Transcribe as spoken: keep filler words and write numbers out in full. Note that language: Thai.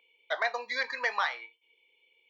แต่แม่งต้องยื่นขึ้นใหม่